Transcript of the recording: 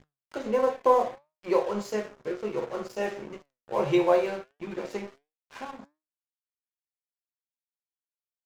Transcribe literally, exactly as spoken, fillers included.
Because you never thought your own self, also your own self, all haywire, you don't say, how?